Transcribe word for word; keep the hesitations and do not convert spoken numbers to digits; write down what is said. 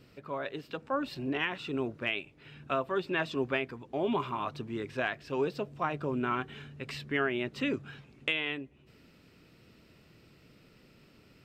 It's the First National Bank, uh, First National Bank of Omaha to be exact. So it's a FICO nine Experian too. And